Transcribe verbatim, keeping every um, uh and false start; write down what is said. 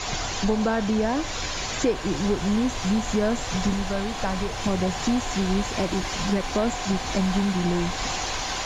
Bombardier said it would miss this year's delivery target for the C Series at its wreckers with engine delays.